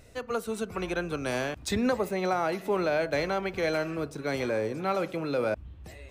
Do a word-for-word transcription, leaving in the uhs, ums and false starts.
எப்பல suicide பண்ணிக்கிறேன்னு சொன்னேன். சின்ன பசங்களாம் ஐபோன்ல டைனாமிக் ஐலாண்ட்னு வச்சிருக்காங்களே, என்னால வைக்க முடியல.